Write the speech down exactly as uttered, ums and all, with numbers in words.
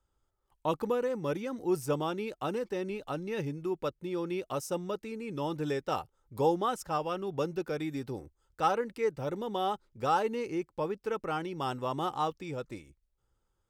અકબરે મરિયમ ઉઝ ઝમાની અને તેની અન્ય હિન્દુ પત્નીઓની અસંમતિની નોંધ લેતા ગૌમાંસ ખાવાનું બંધ કરી દીધું કારણ કે ધર્મમાં ગાયને એક પવિત્ર પ્રાણી માનવામાં આવતી હતી.